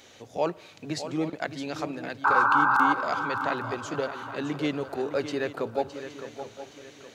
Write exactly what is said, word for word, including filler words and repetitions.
xool gis juróomi at yi nga xam ne nag kii di Ahmed Talib Bensouda liggéey na ko ci rek bopp